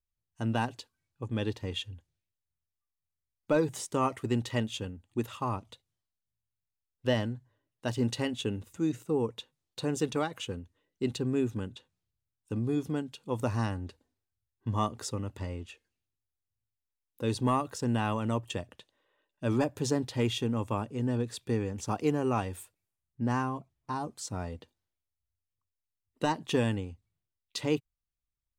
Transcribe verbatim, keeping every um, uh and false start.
and that of meditation. Both start with intention, with heart. Then, that intention through thought turns into action, into movement, the movement of the hand, marks on a page. Those marks are now an object, a representation of our inner experience, our inner life, now outside. That journey, take